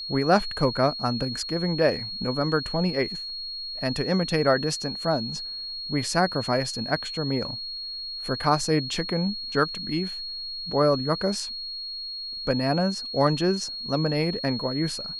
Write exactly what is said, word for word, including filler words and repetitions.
We left Coca on Thanksgiving Day, November twenty-eighth, and to imitate our distant friends, we sacrificed an extra meal. Fricasseed chicken, jerked beef, boiled yuccas, bananas, oranges, lemonade, and guayusa.